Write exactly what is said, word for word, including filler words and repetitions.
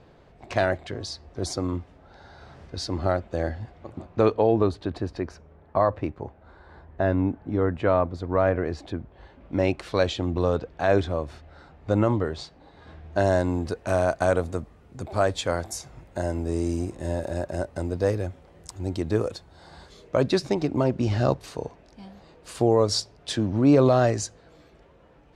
characters. There's some, there's some heart there. All those statistics are people, and your job as a writer is to make flesh and blood out of the numbers and uh, out of the, the pie charts and the, uh, uh, and the data. I think you do it. But I just think it might be helpful yeah. for us to realize